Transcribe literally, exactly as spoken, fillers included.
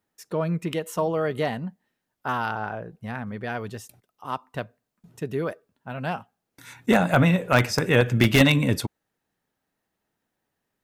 going to get solar again, uh, yeah, maybe I would just opt to to do it. I don't know. Yeah, I mean, like I said, at the beginning, it's